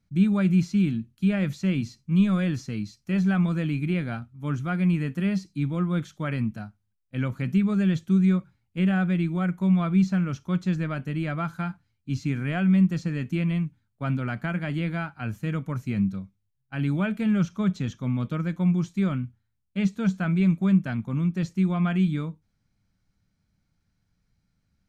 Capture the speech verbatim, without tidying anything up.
B Y D Seal, Kia F seis, NIO L seis, Tesla Model Y, Volkswagen I D tres y Volvo X cuarenta. El objetivo del estudio era averiguar cómo avisan los coches de batería baja y si realmente se detienen cuando la carga llega al cero por ciento. Al igual que en los coches con motor de combustión, estos también cuentan con un testigo amarillo